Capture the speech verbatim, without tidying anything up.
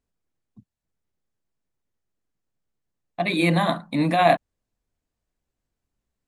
अरे ये ना, इनका